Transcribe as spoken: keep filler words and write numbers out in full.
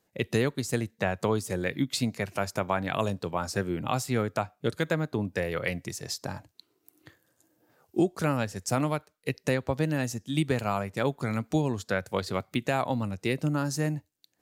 että jokin selittää toiselle yksinkertaistavaan ja alentuvaan sävyyn asioita, jotka tämä tuntee jo entisestään. Ukrainalaiset sanovat, että jopa venäläiset liberaalit ja Ukrainan puolustajat voisivat pitää omana tietonaan sen,